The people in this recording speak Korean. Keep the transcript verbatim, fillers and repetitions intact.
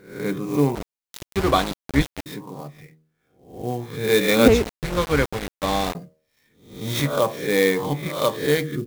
그래도 수를 많이 줄일 수 있을 것 같아. 오, 근데 내가 지금 생각을 해보니까 음식값에 커피값에